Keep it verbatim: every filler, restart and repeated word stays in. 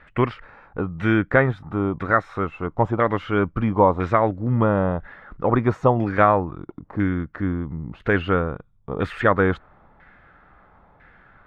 gestores de cães de, de raças consideradas perigosas, há alguma obrigação legal que, que esteja associada a este?